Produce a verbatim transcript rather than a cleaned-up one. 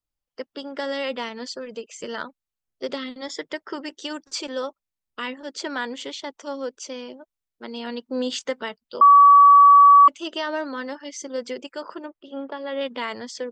একটা পিঙ্ক কালারের ডাইনোসর দেখছিলাম। তো ডাইনোসরটা খুবই কিউট ছিল, আর হচ্ছে মানুষের সাথেও হচ্ছে মানে অনেক মিশতে পারতো। এ থেকে আমার মনে হয়েছিল যদি কখনো পিঙ্ক কালারের ডাইনোসর